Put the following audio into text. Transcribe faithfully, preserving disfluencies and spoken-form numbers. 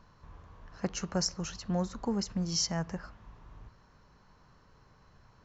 хочу послушать музыку восьмидесятых